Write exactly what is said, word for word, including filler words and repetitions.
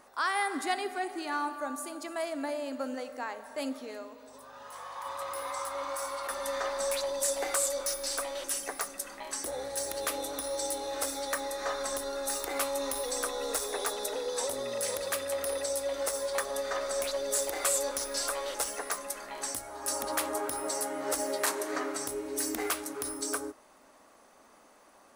I am Jennifer Thiam from Singjamay May Bumlaikai. Thank you.